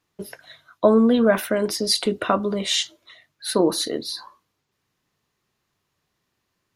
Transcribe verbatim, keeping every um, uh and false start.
with only references to published sources.